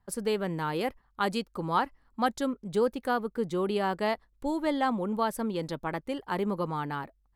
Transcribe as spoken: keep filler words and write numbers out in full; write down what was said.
வாசுதேவன் நாயர், அஜித் குமார் மற்றும் ஜோதிகாவுக்கு ஜோடியாக பூவெல்லம் உன் வாசம் என்ற படத்தில் அறிமுகமானார்.